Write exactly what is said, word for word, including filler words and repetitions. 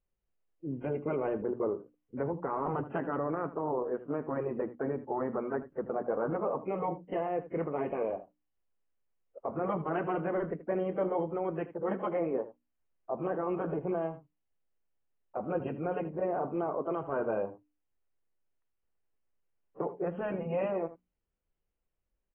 बिल्कुल भाई बिल्कुल। देखो काम अच्छा करो ना तो इसमें कोई नहीं देखता कि कोई बंदा कितना कर रहा है। देखो अपने लोग क्या है, स्क्रिप्ट राइटर है। अपने लोग बड़े पर्दे पे दिखते नहीं तो लोग अपने को देख के थोड़ी पकेंगे। अपना काम तो दिखना है। अपना जितना लिख दें अपना उतना फायदा है। तो इसलिए